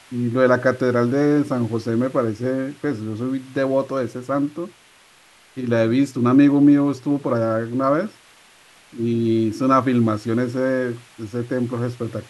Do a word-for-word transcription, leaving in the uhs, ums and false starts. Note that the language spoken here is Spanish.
Y lo de la Catedral de San José me parece, pues yo soy devoto de ese santo y la he visto. Un amigo mío estuvo por allá una vez y hizo una filmación, ese, ese templo es espectacular.